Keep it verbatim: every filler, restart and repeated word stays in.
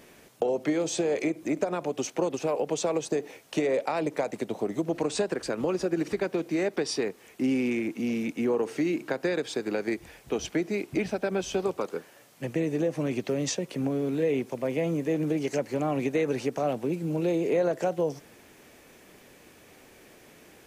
ο οποίος ε, ήταν από τους πρώτους, όπως άλλωστε και άλλοι κάτοικοι του χωριού, που προσέτρεξαν. Μόλις αντιληφθήκατε ότι έπεσε η, η, η οροφή, κατέρευσε δηλαδή το σπίτι, ήρθατε αμέσως εδώ, πάτε. Με πήρε τηλέφωνο η γειτόνισσα και μου λέει: η Παπαγιάννη δεν βρήκε κάποιον άλλον, γιατί έβρεχε πάρα πολύ, και μου λέει: έλα κάτω.